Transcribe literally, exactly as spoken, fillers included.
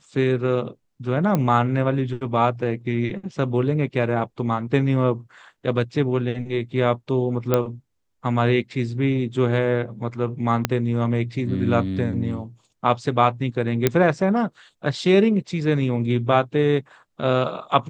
फिर जो है ना, मानने वाली जो बात है कि ऐसा बोलेंगे कि अरे आप तो मानते नहीं हो अब, या बच्चे बोलेंगे कि आप तो मतलब हमारी एक चीज भी जो है मतलब मानते नहीं हो, हमें एक चीज भी दिलाते नहीं हम्म। हो, आपसे बात नहीं करेंगे, फिर ऐसा है ना, शेयरिंग चीजें नहीं होंगी, बातें अ,